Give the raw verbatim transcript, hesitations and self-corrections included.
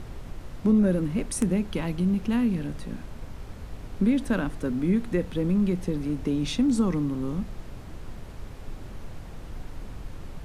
Bunların hepsi de gerginlikler yaratıyor. Bir tarafta büyük depremin getirdiği değişim zorunluluğu,